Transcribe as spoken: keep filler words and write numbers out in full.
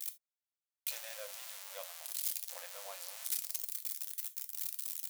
Quel est l'avis du gouvernement? Pour les mêmes raisons.